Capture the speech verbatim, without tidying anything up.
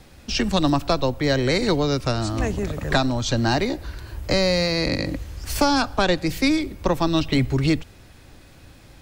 σύμφωνα με αυτά τα οποία λέει, εγώ δεν θα κάνω σενάρια, ε, θα παραιτηθεί προφανώς και οι υπουργοί